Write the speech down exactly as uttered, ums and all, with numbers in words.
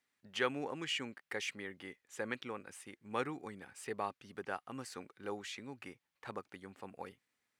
ꯖꯝꯃꯨ ꯑꯃꯁꯨꯡ ꯀꯁꯃꯤꯔꯒꯤ ꯁꯦꯟꯃꯤꯠꯂꯣꯟ ꯑꯁꯤ ꯃꯔꯨꯑꯣꯏꯅ ꯁꯦꯚꯥ ꯄꯤꯕꯗ ꯑꯃꯁꯨꯡ ꯂꯧꯎ ꯁꯤꯡꯎꯒꯤ ꯊꯕꯛꯇ ꯌꯨꯝꯐꯝ ꯑꯣꯏ꯫